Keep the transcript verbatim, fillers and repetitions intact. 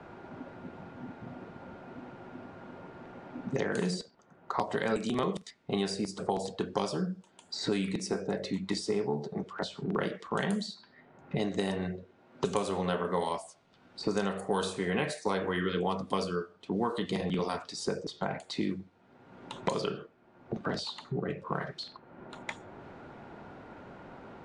There it is, copter L E D mode, and you'll see it's defaulted to buzzer, so you could set that to disabled and press right params, and then the buzzer will never go off. So then of course for your next flight where you really want the buzzer to work again, you'll have to set this back to buzzer and press right params.